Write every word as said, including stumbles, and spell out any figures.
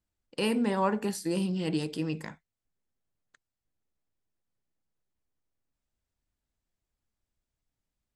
es mejor que estudies ingeniería química.